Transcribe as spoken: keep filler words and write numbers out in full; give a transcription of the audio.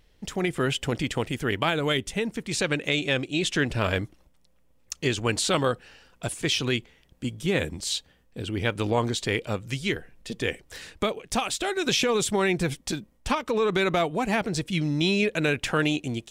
twenty-first, twenty twenty-three. By the way, ten fifty-seven a m Eastern Time is when summer officially begins, as we have the longest day of the year today. But ta- started the show this morning to, to talk a little bit about what happens if you need an attorney and you